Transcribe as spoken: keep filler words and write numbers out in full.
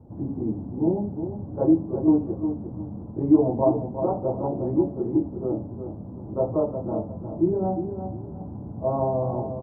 пяти дней количество точек приема банковских карт должно увеличиться достаточно сильно.